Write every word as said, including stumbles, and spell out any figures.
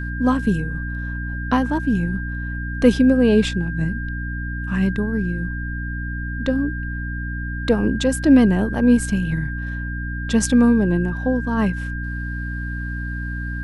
Love you. I love you. The humiliation of it. I adore you. Don't, don't, just a minute, let me stay here. Just a moment in a whole life.